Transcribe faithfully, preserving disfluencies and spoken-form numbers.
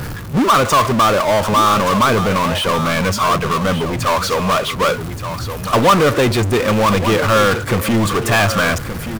We might have talked about it offline, or it might have been on the show, man. It's hard to remember. We talk so much, but I wonder if they just didn't want to get her confused with Taskmaster.